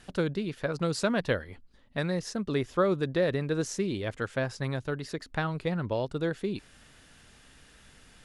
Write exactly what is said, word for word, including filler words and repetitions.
Altodif has no cemetery, and they simply throw the dead into the sea after fastening a thirty-six pound cannonball to their feet.